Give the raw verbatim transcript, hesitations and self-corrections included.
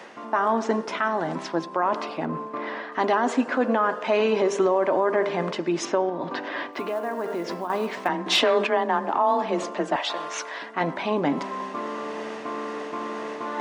thousand talents was brought to him. And as he could not pay, his Lord ordered him to be sold, together with his wife and children and all his possessions, and payment